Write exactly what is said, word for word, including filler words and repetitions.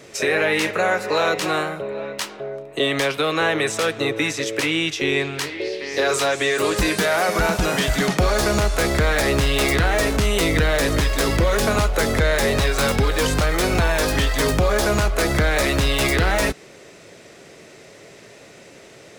Серо и прохладно, и между нами сотни тысяч причин. Я заберу тебя обратно. Ведь любовь она такая, не играет, не играет. Ведь любовь она такая, не забудешь, вспоминает. Ведь любовь она такая, не играет.